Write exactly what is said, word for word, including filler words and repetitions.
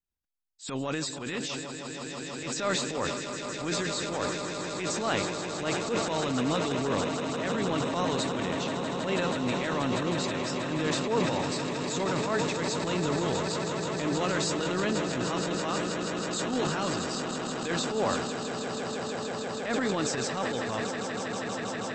So what is Quidditch? It's our sport. Wizard sport. It's like, like football in the Muggle world. Everyone follows Quidditch, played up in the air on broomsticks, and there's four balls. Sort of hard to explain the rules. And what are Slytherin and Hufflepuff? School houses. There's four. Everyone says Hufflepuff.